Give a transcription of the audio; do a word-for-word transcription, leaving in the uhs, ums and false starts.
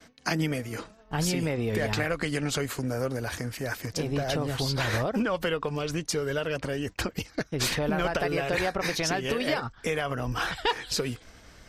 Año y medio. Año sí, y medio te ya. Te aclaro que yo no soy fundador de la agencia hace ochenta años. ¿He dicho años. fundador? No, pero como has dicho, de larga trayectoria. ¿He dicho de larga no trayectoria larga. profesional sí, tuya? Era, era broma. Soy